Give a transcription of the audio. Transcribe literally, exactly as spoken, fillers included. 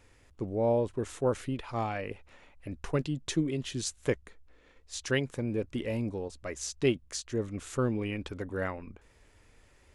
The walls were four feet high and twenty-two inches thick, strengthened at the angles by stakes driven firmly into the ground.